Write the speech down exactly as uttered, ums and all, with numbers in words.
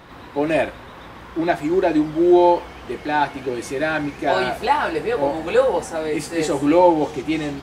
poner una figura de un búho de plástico, de cerámica. O inflables, veo como globos a veces. Es, esos globos que tienen